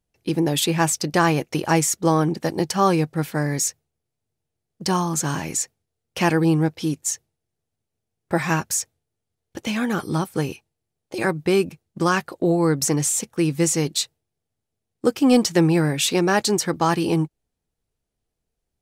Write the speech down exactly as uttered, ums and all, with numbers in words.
even though she has to dye it the ice blonde that Natalia prefers. Doll's eyes, Katerine repeats. Perhaps, but they are not lovely. They are big, black orbs in a sickly visage. Looking into the mirror, she imagines her body in